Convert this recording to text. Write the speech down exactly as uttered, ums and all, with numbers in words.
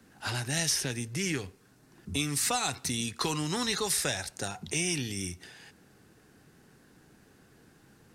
alla destra di Dio. Infatti, con un'unica offerta, egli